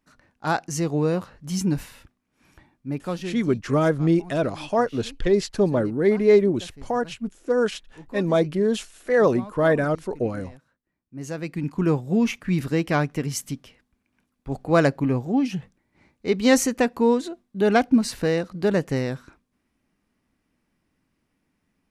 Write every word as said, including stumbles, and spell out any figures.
à zéro heure dix-neuf. She would drive me at a heartless pace till my radiator was parched with thirst and my gears fairly cried out for oil. Mais avec une couleur rouge cuivrée caractéristique. Pourquoi la couleur rouge? Eh bien, c'est à cause de l'atmosphère de la Terre.